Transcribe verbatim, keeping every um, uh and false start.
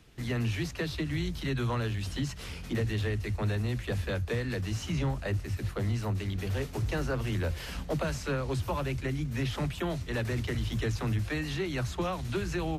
vienne jusqu'à chez lui, qu'il est devant la justice. Il a déjà été condamné puis a fait appel. La décision a été cette fois mise en délibéré au quinze avril. On passe au sport avec la Ligue des Champions et la belle qualification du P S G hier soir, deux zéro.